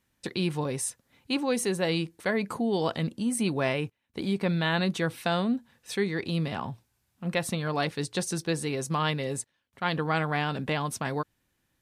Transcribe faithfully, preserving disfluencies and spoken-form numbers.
eVoice. eVoice is a very cool and easy way that you can manage your phone through your email. I'm guessing your life is just as busy as mine is, trying to run around and balance my work.